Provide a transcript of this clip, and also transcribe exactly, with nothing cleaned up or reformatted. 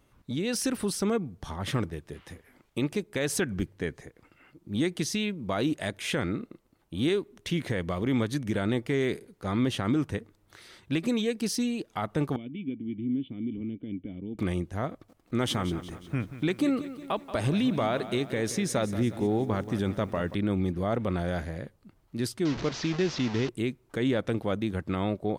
ये सिर्फ उस समय भाषण देते थे, इनके कैसेट बिकते थे। ये किसी बाई एक्शन, ये ठीक है बाबरी मस्जिद गिराने के काम में शामिल थे, लेकिन ये किसी आतंकवादी गतिविधि में शामिल होने का इन पे आरोप नहीं था, न शामिल थे। लेकिन अब पहली बार एक ऐसी साध्वी को भारतीय जनता पार्टी ने उम्मीदवार बनाया है जिसके ऊपर सीधे सीधे एक कई आतंकवादी घटनाओं को